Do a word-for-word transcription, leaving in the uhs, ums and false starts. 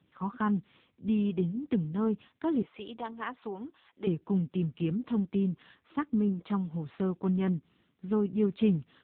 khó khăn, đi đến từng nơi các liệt sĩ đã ngã xuống để cùng tìm kiếm thông tin, xác minh trong hồ sơ quân nhân, rồi điều chỉnh,